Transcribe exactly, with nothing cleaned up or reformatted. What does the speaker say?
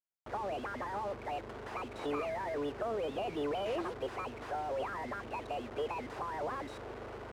So we got the whole trip. Like here we fully did the way. Besides, so we are not getting beaten for once.